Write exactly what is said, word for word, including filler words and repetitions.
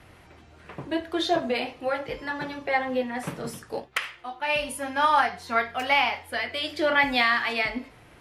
Bet ko siya, be. Worth it naman yung perang ginastos ko. Okay, sunod. Short ulit. So, ito yung itsura niya. Ayan.